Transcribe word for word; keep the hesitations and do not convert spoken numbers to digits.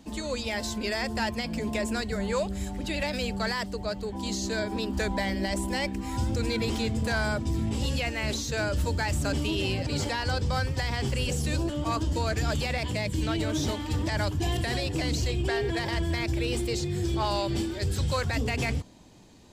Jó ilyesmire, tehát nekünk ez nagyon jó, úgyhogy reméljük a látogatók is mint többen lesznek. Tudniillik itt uh, ingyenes uh, fogászati vizsgálatban lehet részük, akkor a gyerekek nagyon sok interaktív tevékenységben vehetnek részt, és a cukorbetegek